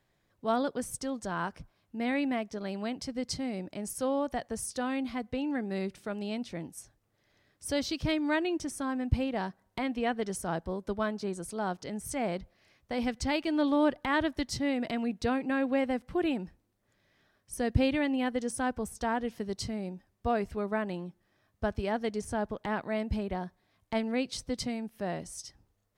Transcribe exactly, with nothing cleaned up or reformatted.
While it was still dark, Mary Magdalene went to the tomb and saw that the stone had been removed from the entrance. So she came running to Simon Peter and the other disciple, the one Jesus loved, and said, "They have taken the Lord out of the tomb, and we don't know where they've put him." So Peter and the other disciple started for the tomb. Both were running, but the other disciple outran Peter and reached the tomb first.